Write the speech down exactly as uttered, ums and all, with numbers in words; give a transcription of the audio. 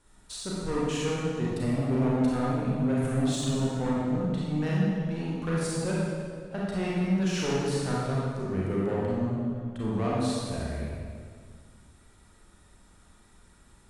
Suppose should detain good old Tommy in reference to an appointment he meant being present at, and taking the shortest cut up the river bottom to Roxbury.